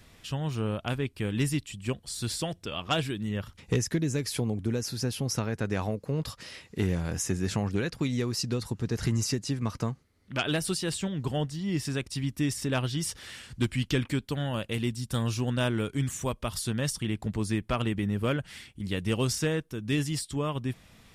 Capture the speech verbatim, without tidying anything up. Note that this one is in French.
Change avec les étudiants se sentent rajeunir. Est-ce que les actions donc de l'association s'arrêtent à des rencontres et euh, ces échanges de lettres, ou il y a aussi d'autres peut-être initiatives, Martin ? Bah, l'association grandit et ses activités s'élargissent. Depuis quelques temps, elle édite un journal une fois par semestre. Il est composé par les bénévoles. Il y a des recettes, des histoires, des